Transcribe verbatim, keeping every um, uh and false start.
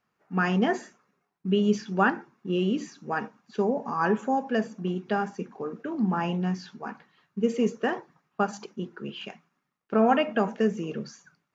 minus B is one, A is one. So alpha plus beta is equal to minus one. This is the first equation. Product of the zeros.